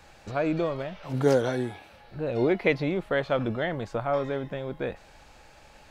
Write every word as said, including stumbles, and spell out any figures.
How you doing, man? I'm good. How you? Good. We're catching you fresh off the Grammy, so how was everything with that?